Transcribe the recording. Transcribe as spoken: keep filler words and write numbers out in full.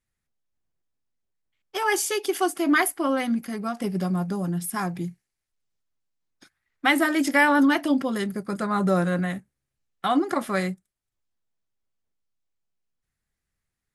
Eu achei que fosse ter mais polêmica, igual teve da Madonna, sabe? Mas a Lady Gaga, ela não é tão polêmica quanto a Madonna, né? Ela nunca foi.